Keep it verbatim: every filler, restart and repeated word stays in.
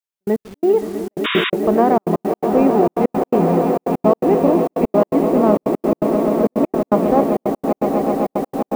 На стене панорама боевого движения должны просто переводиться на русский.